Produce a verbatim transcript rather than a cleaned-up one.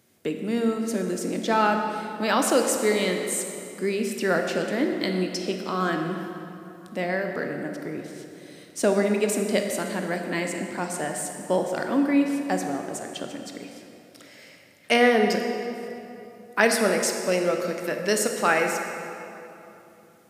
big moves or losing a job. We also experience grief through our children, and we take on their burden of grief. So we're going to give some tips on how to recognize and process both our own grief as well as our children's grief. And I just want to explain real quick that this applies